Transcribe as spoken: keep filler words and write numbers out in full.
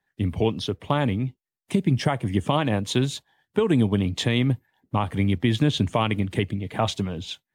the importance of planning, keeping track of your finances, building a winning team, marketing your business and finding and keeping your customers.